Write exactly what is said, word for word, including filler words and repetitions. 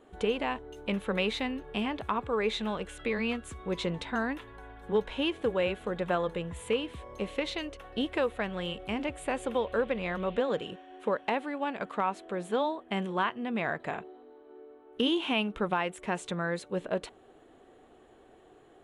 data, information, and operational experience, which in turn will pave the way for developing safe, efficient, eco-friendly, and accessible urban air mobility for everyone across Brazil and Latin America. E-Hang provides customers with a